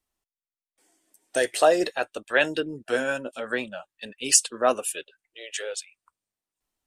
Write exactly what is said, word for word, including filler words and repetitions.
They played at the Brendan Byrne Arena in East Rutherford, New Jersey.